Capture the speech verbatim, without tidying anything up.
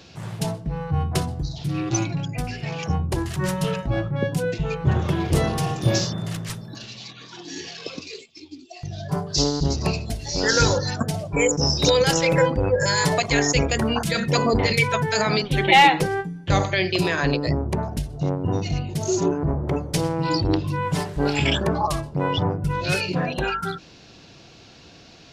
सोलह सेकंड पचास सेकंड जब तक होते नहीं तब तक हम टॉप ट्वेंटी में आने गए।